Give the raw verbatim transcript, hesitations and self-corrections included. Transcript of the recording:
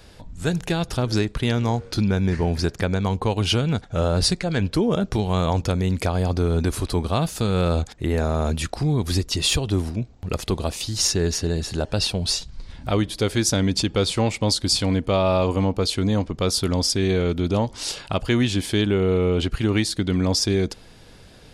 vingt-quatre, hein, vous avez pris un an tout de même, mais bon, vous êtes quand même encore jeune. Euh, c'est quand même tôt hein, pour euh, entamer une carrière de, de photographe. Euh, et euh, du coup, vous étiez sûr de vous. La photographie, c'est, c'est, c'est de la passion aussi. Ah oui, tout à fait, c'est un métier passion. Je pense que si on n'est pas vraiment passionné, on peut pas se lancer euh, dedans. Après oui, j'ai fait le, j'ai pris le risque de me lancer